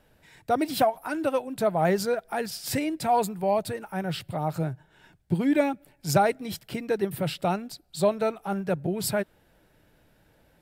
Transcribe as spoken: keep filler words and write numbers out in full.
damit ich auch andere unterweise als zehntausend Worte in einer Sprache. Brüder, seid nicht Kinder dem Verstand, sondern an der Bosheit.